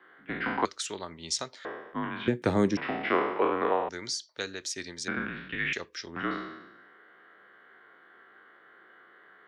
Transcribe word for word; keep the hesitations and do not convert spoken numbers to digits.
çok katkısı olan bir insan. Böylece daha önce çokça adını aldığımız Bell Labs serimize giriş yapmış olacağız.